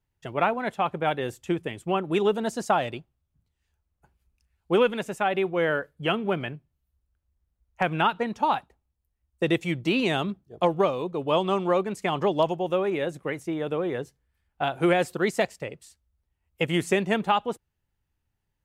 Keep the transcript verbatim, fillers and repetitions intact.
What I want to talk about is two things. One, we live in a society. We live in a society where young women have not been taught that if you D M yep. a rogue, a well-known rogue and scoundrel, lovable though he is, great C E O though he is, uh, who has three sex tapes, if you send him topless